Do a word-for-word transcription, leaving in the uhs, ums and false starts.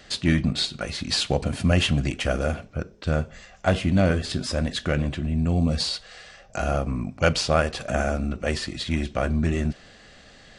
students basically swap information with each other. But uh, as you know, since then it's grown into an enormous um, website, and basically it's used by millions.